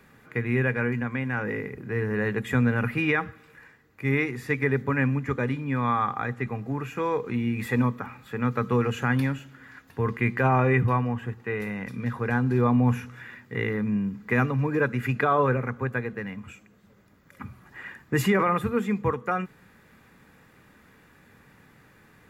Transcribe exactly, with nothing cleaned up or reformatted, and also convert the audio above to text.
que lidera Carolina Mena de, de la Dirección de Energía, que sé que le pone mucho cariño a, a este concurso y se nota, se nota todos los años, porque cada vez vamos este, mejorando y vamos eh, quedando muy gratificados de la respuesta que tenemos. Decía, para nosotros es importante